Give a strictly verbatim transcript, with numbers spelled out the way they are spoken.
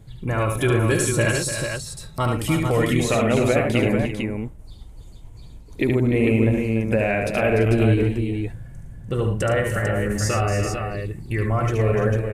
Now, if doing this test on the Q port you saw no vacuum, it would mean that either the little diaphragm inside your modulator